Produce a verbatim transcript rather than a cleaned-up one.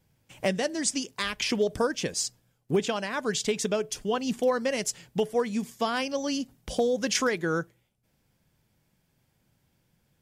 And then there's the actual purchase, which on average takes about twenty-four minutes before you finally pull the trigger